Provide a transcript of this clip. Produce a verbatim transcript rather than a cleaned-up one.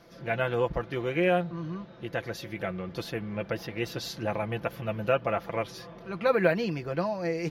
ganás los dos partidos que quedan uh-huh. y estás clasificando. Entonces me parece que eso es la herramienta fundamental para aferrarse. Lo clave es lo anímico, ¿no? Eh,